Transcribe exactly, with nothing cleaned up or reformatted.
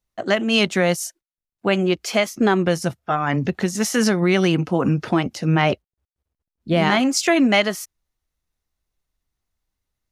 let me address when your test numbers are fine, because this is a really important point to make. Yeah. Mainstream medicine